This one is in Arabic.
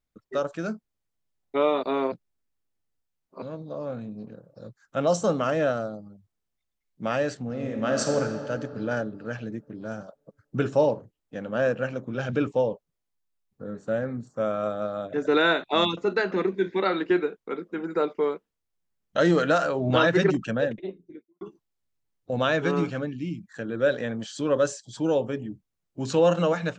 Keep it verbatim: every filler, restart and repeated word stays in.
تعرف كده؟ اه اه. والله يعني، انا اصلا معايا معايا اسمه ايه معايا صور البتاع دي كلها، الرحله دي كلها بالفار، يعني معايا الرحله كلها بالفار. فاهم؟ ف يا سلام، اه تصدق انت وريتني الفور قبل كده، وريتني الفيديو بتاع الفور. ايوه، لا على ومعايا فكره. فيديو كمان. ومعايا فيديو اه كمان ليه، خلي بالك، يعني مش صوره بس، صوره وفيديو. وصورنا واحنا في